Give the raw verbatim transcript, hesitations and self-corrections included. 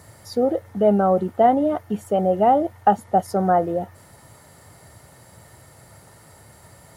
Sur de Mauritania y Senegal hasta Somalia.